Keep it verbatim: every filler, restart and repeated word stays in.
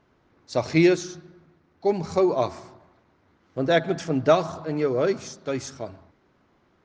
Saggeus, kom gou af, want ek moet vandag in jou huis tuis gaan.